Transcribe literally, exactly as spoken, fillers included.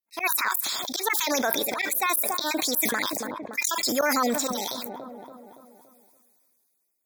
Harris House gives our family both ease of access and peace of mind. Protect your home today.